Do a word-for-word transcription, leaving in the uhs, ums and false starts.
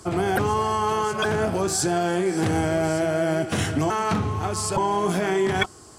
من حسین نو حسین